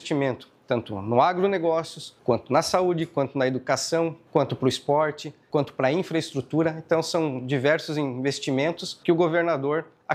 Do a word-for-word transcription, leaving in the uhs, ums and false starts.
investimento, tanto no agronegócios, quanto na saúde, quanto na educação, quanto para o esporte, quanto para a infraestrutura. Então são diversos investimentos que o governador